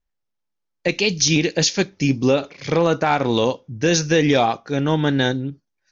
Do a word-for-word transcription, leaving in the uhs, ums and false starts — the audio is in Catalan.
Aquest gir és factible relatar-lo des d'allò que anomenem